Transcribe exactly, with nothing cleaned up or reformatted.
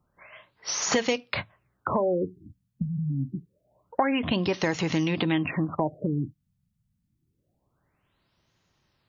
Civic Code. Or you can get there through the New Dimensions website.